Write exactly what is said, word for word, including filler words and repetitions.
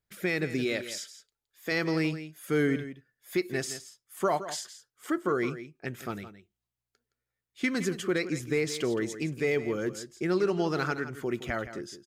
fan of the F's. Family, food, fitness, frocks, frippery, and funny. Humans of Twitter is their stories, in their words, in a little more than one hundred forty characters.